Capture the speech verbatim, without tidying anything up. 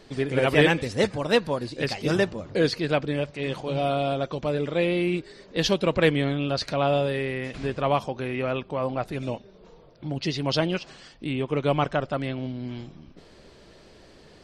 Lo decían primera... antes, Depor, Depor, y es cayó que, el Depor. Es que es la primera vez que juega la Copa del Rey, es otro premio en la escalada de, de trabajo que lleva el Covadonga haciendo muchísimos años, y yo creo que va a marcar también un...